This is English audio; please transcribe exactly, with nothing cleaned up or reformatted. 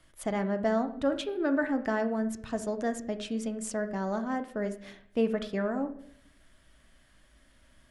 said Amabel. Don't you remember how Guy once puzzled us by choosing Sir Galahad for his favorite hero?